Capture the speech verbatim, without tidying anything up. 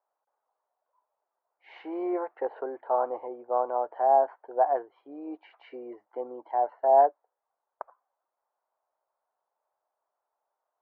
شیر که سلطان حیوانات است و از هیچ چیز نمی ترسد،